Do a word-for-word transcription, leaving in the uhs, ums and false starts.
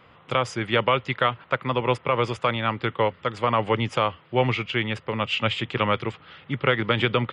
trasy Via Baltica. Tak na dobrą sprawę zostanie nam tylko tak zwana obwodnica Łomży, czyli niespełna trzynaście kilometrów i projekt będzie domknięty.